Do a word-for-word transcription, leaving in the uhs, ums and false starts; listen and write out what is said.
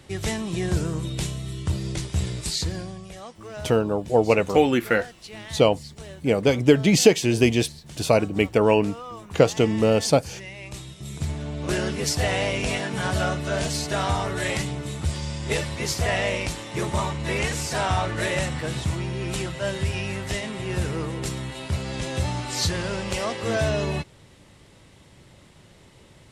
turn or, or whatever. Totally fair. So, you know, they're, they're D sixes. They just decided to make their own custom uh, si- Will you stay in a lover story? If you stay, you won't be sorry, 'cause we believe in you. Soon you'll grow.